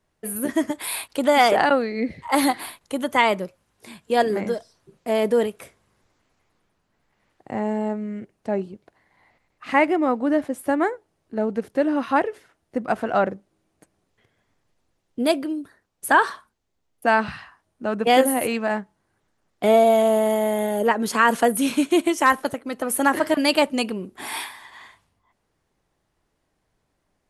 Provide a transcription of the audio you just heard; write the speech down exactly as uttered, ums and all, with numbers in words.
مش كده. قوي. كده تعادل. يلا دو... ماشي. آه، دورك. أم... طيب، حاجة موجودة في السماء، لو ضفت لها حرف تبقى في الأرض. نجم. صح. صح، لو ضفت لها يس. ايه بقى؟ آه... لا مش عارفة دي. مش عارفة تكملتها، بس انا فاكرة ان هي كانت نجم.